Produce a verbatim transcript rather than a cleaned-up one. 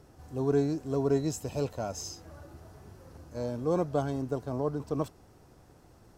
la wareegista xilkaas loona baahan in dalkan loo dhinto nafta